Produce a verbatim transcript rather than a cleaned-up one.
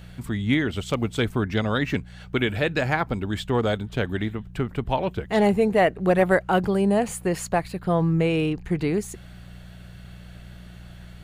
for years, or some would say for a generation, but it had to happen to restore that integrity to, to, to politics. And I think that whatever ugliness this spectacle may produce,